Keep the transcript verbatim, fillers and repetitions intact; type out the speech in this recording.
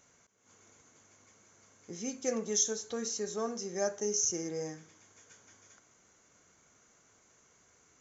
викинги шестой сезон девятая серия